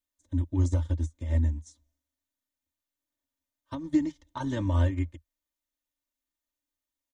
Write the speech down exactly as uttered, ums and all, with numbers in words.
ist eine Ursache des Gähnens. Haben wir nicht alle mal gegähnt?